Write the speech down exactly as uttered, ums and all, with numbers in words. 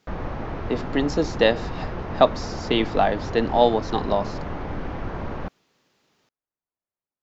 If Prince's death helped save lives, then all was not lost.